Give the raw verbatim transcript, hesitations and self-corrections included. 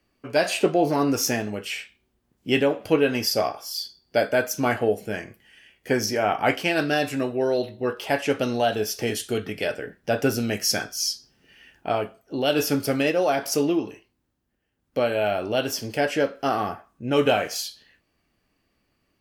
Vegetables on the sandwich, you don't put any sauce. That That's my whole thing. Because uh, I can't imagine a world where ketchup and lettuce taste good together. That doesn't make sense. Uh, lettuce and tomato, absolutely. But uh, lettuce and ketchup, uh-uh. No dice.